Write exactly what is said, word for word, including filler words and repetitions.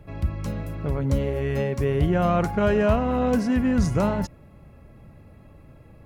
В небе яркая звезда